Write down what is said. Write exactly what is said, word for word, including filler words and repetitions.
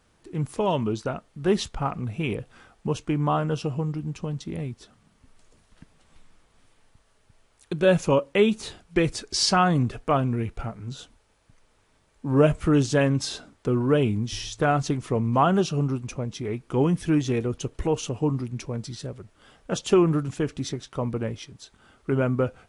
inform us that this pattern here must be minus one hundred twenty-eight. Therefore, eight bit signed binary patterns represent the range starting from minus one hundred twenty-eight going through zero to plus one hundred twenty-seven. That's two hundred fifty-six combinations. Remember,